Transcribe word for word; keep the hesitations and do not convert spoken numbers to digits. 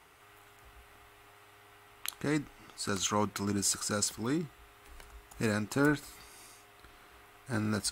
Okay, it says road deleted successfully. Hit enter, and let's